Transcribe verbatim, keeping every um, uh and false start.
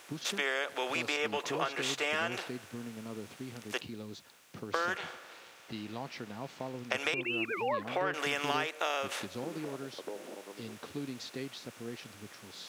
Spirit, will we be able to understand the Word? The launcher now following the and maybe more importantly, in light of all the orders, including stage separations, which will